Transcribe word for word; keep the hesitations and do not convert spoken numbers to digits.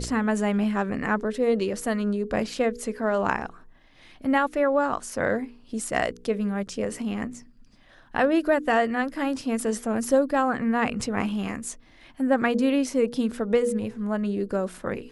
time as I may have an opportunity of sending you by ship to Carlisle. And now farewell, sir, he said, giving Ortia his hand. I regret that an unkind chance has thrown so gallant a knight into my hands, and that my duty to the king forbids me from letting you go free.